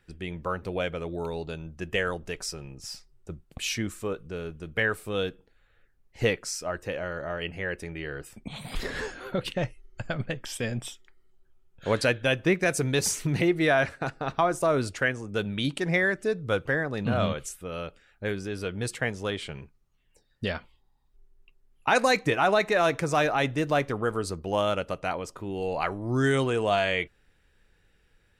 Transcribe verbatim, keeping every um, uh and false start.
is being burnt away by the world, and the Daryl Dixons, the Shoefoot, the the Barefoot Hicks are ta- are, are inheriting the earth. Okay, that makes sense. Which I I think that's a miss. Maybe I I always thought it was translated the meek inherited, but apparently no. Mm-hmm. It's the it was is a mistranslation. Yeah, I liked it. I liked it because I I did like the Rivers of Blood. I thought that was cool. I really like